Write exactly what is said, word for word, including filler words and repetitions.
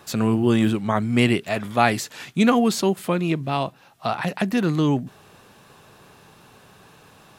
and Roy Williams with my minute advice. You know what's so funny about, uh, I, I did a little